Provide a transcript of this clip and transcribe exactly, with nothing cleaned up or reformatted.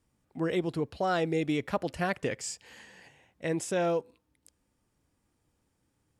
were able to apply maybe a couple tactics. And so